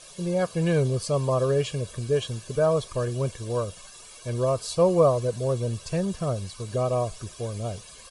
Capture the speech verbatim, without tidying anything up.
In the afternoon, with some moderation of conditions, the ballast party went to work, and wrought so well that more than ten tons were got off before night.